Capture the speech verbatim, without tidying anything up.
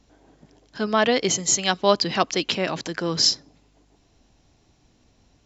her mother is in Singapore to help take care of the girls